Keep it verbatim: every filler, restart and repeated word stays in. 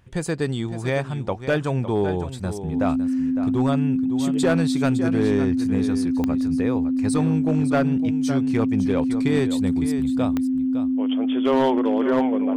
폐쇄된 이후에 한 넉 달 정도 지났습니다. 그동안 쉽지 않은 시간들을 지내셨을 것 같은데요. 개성공단 입주 기업인들 어떻게 지내고 있습니까? 뭐 전체적으로 어려운 건